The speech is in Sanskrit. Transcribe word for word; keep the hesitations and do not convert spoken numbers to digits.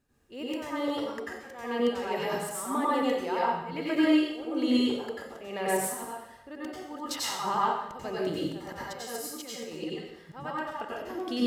एतानि अङ्कपत्राणि प्रायः सामान्यतया डेलिवरी ओन्ली अङ्कपत्रेण सह कृतपूर्च्छाः भवन्ति तथा च सूच्यन्ते यत् भवतः प्रथमं